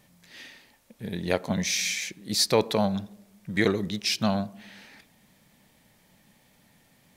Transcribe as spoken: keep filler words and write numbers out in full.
jakąś istotą biologiczną.